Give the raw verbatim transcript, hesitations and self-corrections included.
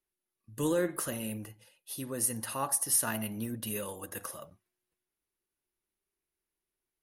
Bullard claimed he was in talks to sign a new deal with the club.